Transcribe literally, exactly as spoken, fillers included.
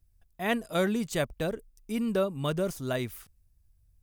and early chapter in the mother's life